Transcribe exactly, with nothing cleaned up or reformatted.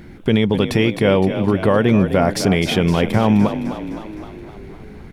been able to take uh, regarding vaccination? Like how... M-